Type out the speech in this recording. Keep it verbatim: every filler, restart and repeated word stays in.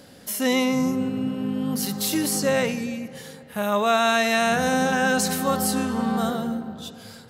Things that you say, how I ask for too much,